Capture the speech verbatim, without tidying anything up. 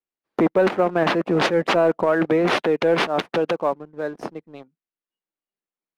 People from Massachusetts are called Bay Staters after the Commonwealth's nickname.